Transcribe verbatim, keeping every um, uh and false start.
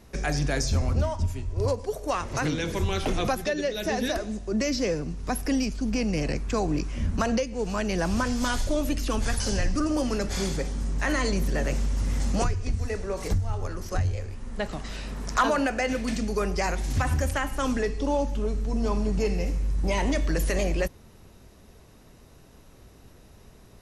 agitation. non oh, pourquoi. parce que l'information parce que le D G E parce que lii su génnee rek coow li man déggoo ma ne la man ma conviction personnelle du lu ma mën a prouver analyse la rek mooy il voulait bloquer soit Wallu soit Yewwi. d'accord amoon na benn buñ ci bëggoon jaar parce que ça semblait trop truc pour ñoom ñu génne ñaar ñëpp le Sénégal.